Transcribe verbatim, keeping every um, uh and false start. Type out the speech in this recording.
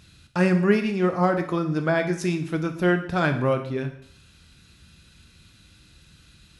I am reading your article in the magazine for the third time, Rodya.